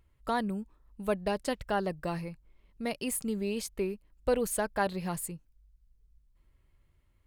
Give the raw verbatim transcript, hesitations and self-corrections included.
ਲੋਕਾਂ ਨੂੰ ਵੱਡਾ ਝਟਕਾ ਲੱਗਾ ਹੈ, ਮੈਂ ਇਸ ਨਿਵੇਸ਼ 'ਤੇ ਭਰੋਸਾ ਕਰ ਰਿਹਾ ਸੀ।